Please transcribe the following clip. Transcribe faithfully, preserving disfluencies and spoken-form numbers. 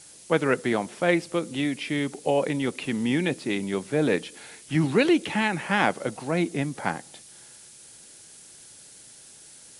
whether it be on Facebook, YouTube, or in your community, in your village, you really can have a great impact.